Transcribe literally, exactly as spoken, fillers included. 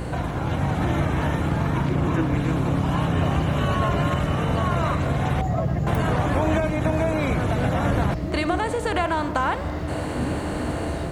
Terima kasih sudah nonton.